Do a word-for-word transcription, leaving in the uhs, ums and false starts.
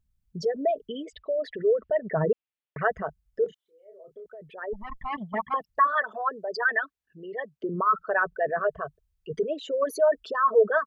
जब मैं east coast road पर गाड़ी चला रहा था तो शेयर ऑटो का ड्राइवर का लगातार हॉर्न बजाना मेरा दिमाग खराब कर रहा था। इतने शोर से और क्या होगा,